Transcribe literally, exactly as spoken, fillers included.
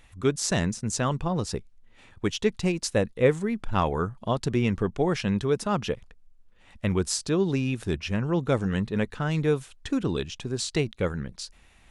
good sense and sound policy, which dictates that every power ought to be in proportion to its object, and would still leave the general government in a kind of tutelage to the state governments.